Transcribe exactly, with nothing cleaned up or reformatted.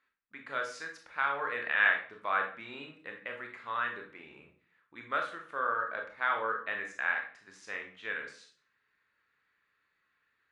Because since power and act divide being and every kind of being, we must refer a power and its act to the same genus.